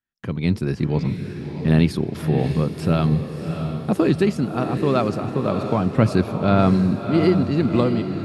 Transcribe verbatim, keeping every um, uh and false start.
coming into this, he wasn't in any sort of form. But um, I thought it was decent. I, I thought that was I thought that was quite impressive. Um, it, it didn't blow me